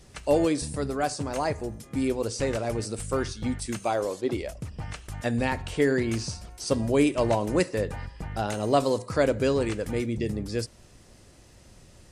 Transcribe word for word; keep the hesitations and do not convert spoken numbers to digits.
always for the rest of my life will be able to say that I was the first YouTube viral video. And that carries some weight along with it, uh, and a level of credibility that maybe didn't exist.